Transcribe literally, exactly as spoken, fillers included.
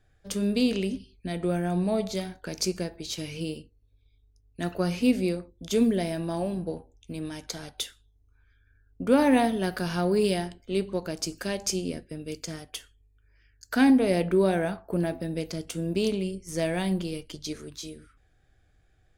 Watu mbili na duara moja katika picha hii. Na kwa hivyo jumla ya maumbo ni matatu. Duara la kahawia lipo katikati ya pembe tatu. Kando ya duara kuna pembe tatu mbili za rangi ya kijivujivu.